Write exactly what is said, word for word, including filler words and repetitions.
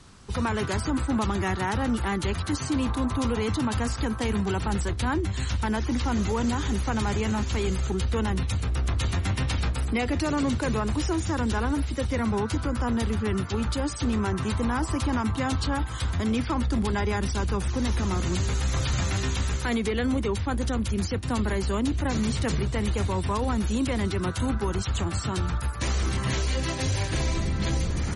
Malagasy amin'ny fomba mangarara ny andraikitra sy ny tontolo rehetra mahakasika ny tahirom-bolam-panjakana anatin'ny fanombohana ny fanamariana ny faha-enimpolo taonany. Niakatra nanomboka androany kosa ny saran-dalana ny fitateram-bahoaka eto Antananarivo renivohitra sy ny manodidina saika nampianatra ny fampitomboana ariary zato avokoa ny ankamaroany. Any ivelany moa dia ho fantatra amin'ny dimy septambra izao ny praiminisitra britanika vaovao andimby any Andriamatoa Boris Johnson.